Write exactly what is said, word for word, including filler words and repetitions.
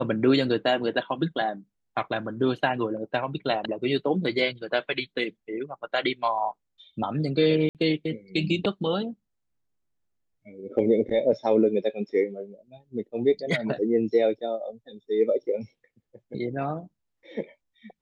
mà mình đưa cho người ta người ta không biết làm, hoặc là mình đưa sai người là người ta không biết làm, là kiểu như tốn thời gian người ta phải đi tìm hiểu hoặc người ta đi mò mẫm những cái cái cái cái kiến thức mới. Ừ, không những thế ở sau lưng người ta còn chửi mình nữa, mình không biết cái nào mà tự nhiên gieo cho ông thành sĩ vỡ trường. Vậy đó.